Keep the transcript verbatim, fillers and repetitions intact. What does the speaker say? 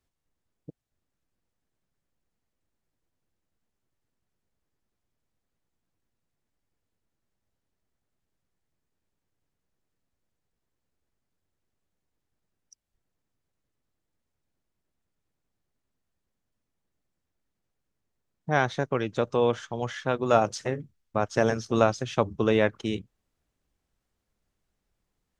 হ্যাঁ, আশা করি যত সমস্যাগুলো আছে বা চ্যালেঞ্জ গুলো আছে সবগুলোই আর কি